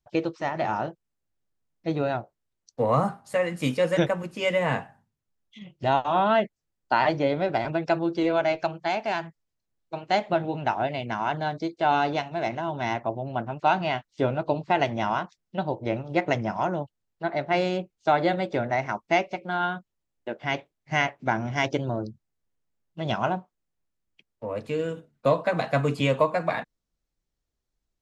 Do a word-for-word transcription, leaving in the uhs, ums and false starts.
ký túc xá để ở. Thấy vui không? Ủa sao lại chỉ cho dân Campuchia đấy à? Đó, tại vì mấy bạn bên Campuchia qua đây công tác á anh, công tác bên quân đội này nọ nên chỉ cho dân mấy bạn đó không à, còn bọn mình không có nha. Trường nó cũng khá là nhỏ, nó thuộc dạng rất là nhỏ luôn. Nó em thấy so với mấy trường đại học khác chắc nó được hai hai bằng hai trên mười, nó nhỏ lắm. Ủa chứ có các bạn Campuchia có các bạn